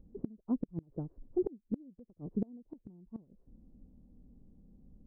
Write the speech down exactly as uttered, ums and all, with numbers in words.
I occupy myself, something really difficult, so that I may test my own powers.